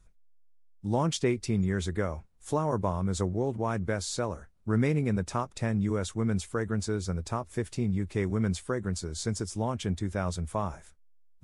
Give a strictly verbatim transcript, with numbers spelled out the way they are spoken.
Launched eighteen years ago, Flower Bomb is a worldwide bestseller, remaining in the top ten U S women's fragrances and the top fifteen U K women's fragrances since its launch in two thousand five.